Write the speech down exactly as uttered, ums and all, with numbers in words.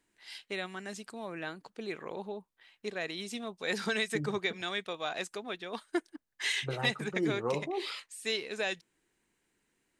Era un man así como blanco, pelirrojo y rarísimo, pues uno dice como que no, mi papá es como yo. Blanco Eso como que pelirrojo. sí, o sea,